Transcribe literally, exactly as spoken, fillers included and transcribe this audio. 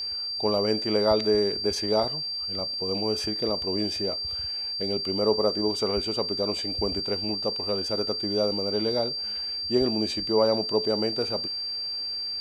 con la venta ilegal de, de cigarros. La, podemos decir que en la provincia, en el primer operativo que se realizó, se aplicaron cincuenta y tres multas por realizar esta actividad de manera ilegal, y en el municipio de Bayamo propiamente se aplicó